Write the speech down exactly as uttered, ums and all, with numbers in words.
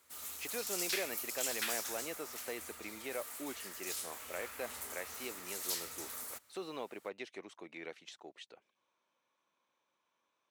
четвёртого ноября на телеканале «Моя планета» состоится премьера очень интересного проекта «Россия вне зоны доступа», созданного при поддержке Русского географического общества.